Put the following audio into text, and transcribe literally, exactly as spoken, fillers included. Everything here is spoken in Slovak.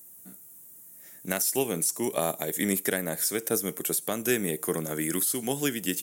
Na Slovensku a aj v iných krajinách sveta sme počas pandémie koronavírusu mohli vidieť